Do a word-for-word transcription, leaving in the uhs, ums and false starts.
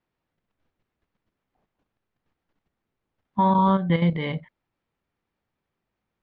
아 네네.